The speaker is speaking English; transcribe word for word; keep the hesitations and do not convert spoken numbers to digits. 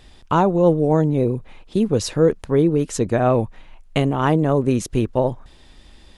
I will warn you, he was hurt three weeks ago, and I know these people.